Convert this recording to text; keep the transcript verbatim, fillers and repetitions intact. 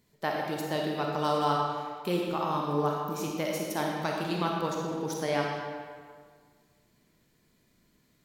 että jos täytyy vaikka laulaa keikka aamulla, niin sitten sit saa kaikki limat pois kurkusta ja